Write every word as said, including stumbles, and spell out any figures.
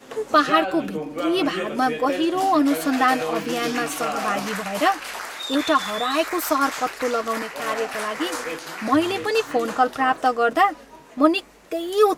पहाडको भित्री भागमा गहिरो अनुसन्धान अभियानमा सहभागी भएर एउटा हराएको सहर पत्तो लगाउने कार्यका लागि मैले पनि फोन कल प्राप्त गर्दा म निकै